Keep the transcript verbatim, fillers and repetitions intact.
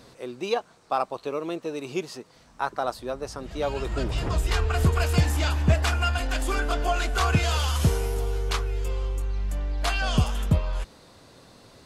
el día para posteriormente dirigirse hasta la ciudad de Santiago de Cuba. Siempre su presencia, eternamente exulto por la historia.